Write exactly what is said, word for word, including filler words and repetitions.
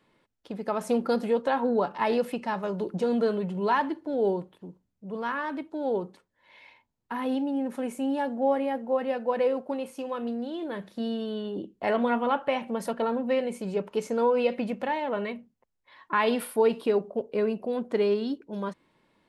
que ficava assim um canto de outra rua. Aí eu ficava do- de andando de um lado e pro outro, do lado e pro outro. Aí, menino, eu falei assim, e agora, e agora, e agora? Aí eu conheci uma menina que ela morava lá perto, mas só que ela não veio nesse dia, porque senão eu ia pedir pra ela, né? Aí foi que eu, co- eu encontrei uma.